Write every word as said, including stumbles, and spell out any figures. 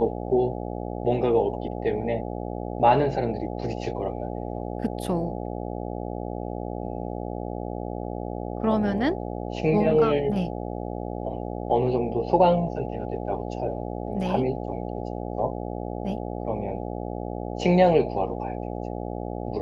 없고 뭔가가 없기 때문에 많은 사람들이 부딪힐 거란 말이에요. 그쵸. 그러면은 뭔가 식량을 네, 어, 어느 정도 소강 상태가 됐다고 쳐요. 네, 삼 일 정도 지나서. 네. 그러면 식량을 구하러 가야 되겠죠.